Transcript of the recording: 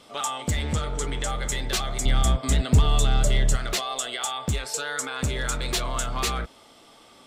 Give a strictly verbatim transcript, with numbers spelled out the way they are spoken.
Um, can't fuck with me, dog. I've been dogging y'all. I'm in the mall out here trying to ball on y'all. Yes, sir, I'm out here. I've been going hard.